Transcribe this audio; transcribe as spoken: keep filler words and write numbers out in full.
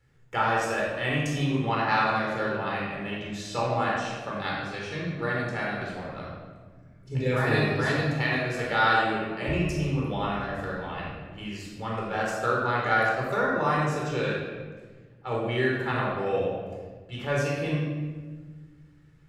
guys that any team would want to have on their third line, and they do so much from that position. Brandon Tanev is one of them. Brandon, Brandon Tanev is a guy who any team would want on their third line. He's one of the best third line guys. The third line is such a a weird kind of role because it can